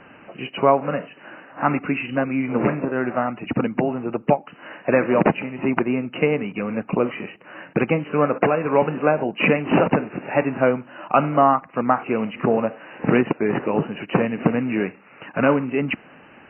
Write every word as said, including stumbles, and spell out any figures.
Just twelve minutes. Andy Priest, remember, using the wind to their advantage, putting balls into the box at every opportunity, with Ian Kearney going the closest. But against the run of play, the Robins level. Shane Sutton heading home unmarked from Matthew Owens' corner for his first goal since returning from injury. And Owens' injury